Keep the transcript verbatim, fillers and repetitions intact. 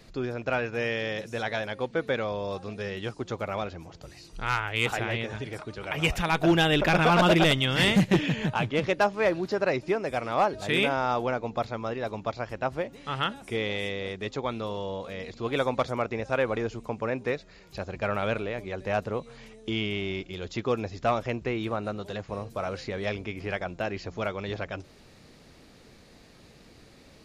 estudios centrales de, de la cadena COPE, pero donde yo escucho carnavales en Móstoles. Ah, ahí está. Ahí, hay que decir que escucho carnaval. Ahí está la cuna del carnaval madrileño, ¿eh? Aquí en Getafe hay mucha tradición de carnaval. ¿Sí? Hay una buena comparsa en Madrid, la comparsa Getafe, Ajá. que de hecho cuando eh, estuvo aquí la comparsa Martínez Ares, varios de sus componentes se acercaron a verle aquí al teatro y, y los chicos necesitaban gente y iban dando teléfonos para ver si había alguien que quisiera cantar y se fuera con ellos a cantar.